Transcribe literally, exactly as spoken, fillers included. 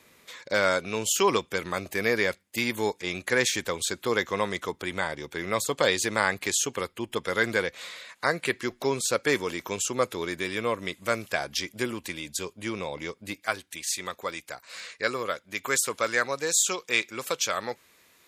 eh, non solo per mantenere attivo e in crescita un settore economico primario per il nostro Paese, ma anche e soprattutto per rendere anche più consapevoli i consumatori degli enormi vantaggi dell'utilizzo di un olio di altissima qualità. E allora di questo parliamo adesso e lo facciamo